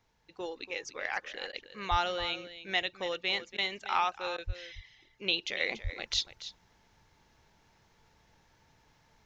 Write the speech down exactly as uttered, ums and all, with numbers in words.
cool because we're actually like modeling medical advancements off of nature, which